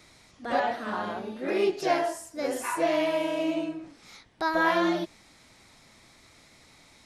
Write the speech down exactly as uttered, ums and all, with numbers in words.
but hungry just the same. Bye.